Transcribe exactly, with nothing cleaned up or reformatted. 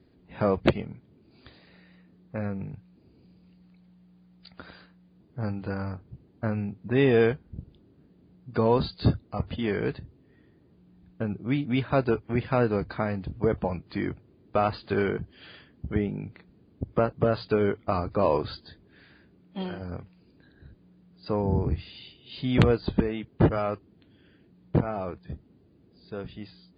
help him. And and uh, and there, ghost appeared, and we we had a we had a kind of weapon to bust the ring, but bust the uh, ghost. Mm. Uh, so he was very proud, proud. So he's